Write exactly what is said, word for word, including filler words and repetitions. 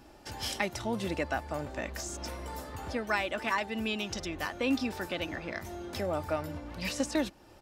I told you to get that phone fixed. You're right. Okay, I've been meaning to do that. Thank you for getting her here. You're welcome. Your sister's